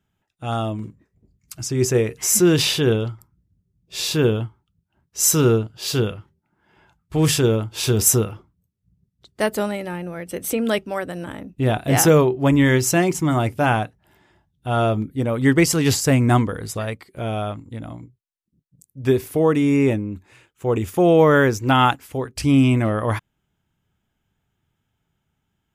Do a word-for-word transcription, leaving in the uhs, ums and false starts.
Um, so you say 是是是是是不是是是. That's only nine words. It seemed like more than nine. Yeah. And yeah. so when you're saying something like that, um, you know, you're basically just saying numbers like, uh, you know, the forty and forty-four is not fourteen or, or